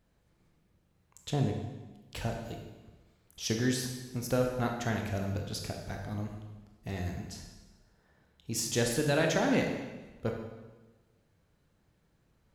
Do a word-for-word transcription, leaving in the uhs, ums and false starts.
Trying to cut like sugars and stuff. Not trying to cut them, but just cut back on them. And he suggested that I try it. But